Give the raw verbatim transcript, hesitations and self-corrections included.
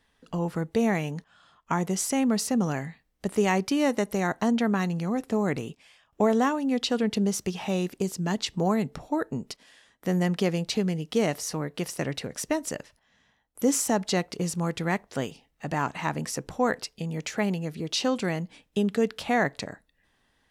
overbearing are the same or similar, but the idea that they are undermining your authority or allowing your children to misbehave is much more important than them giving too many gifts or gifts that are too expensive. This subject is more directly about having support in your training of your children in good character.